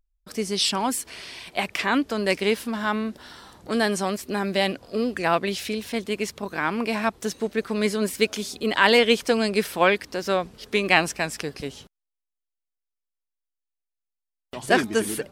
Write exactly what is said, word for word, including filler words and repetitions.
diese Chance erkannt und ergriffen haben. Und ansonsten haben wir ein unglaublich vielfältiges Programm gehabt. Das Publikum ist uns wirklich in alle Richtungen gefolgt. Also ich bin ganz, ganz glücklich. Das, das